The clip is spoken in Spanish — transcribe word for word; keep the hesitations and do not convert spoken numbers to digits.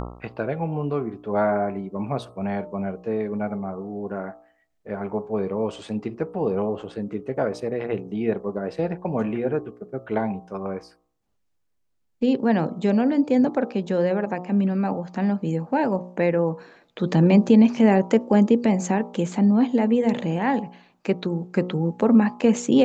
estar en un mundo virtual y vamos a suponer ponerte una armadura, eh, algo poderoso, sentirte poderoso, sentirte que a veces eres el líder, porque a veces eres como el líder de tu propio clan y todo eso. Sí, bueno, yo no lo entiendo porque yo de verdad que a mí no me gustan los videojuegos, pero tú también tienes que darte cuenta y pensar que esa no es la vida real, que tú, que tú por más que sí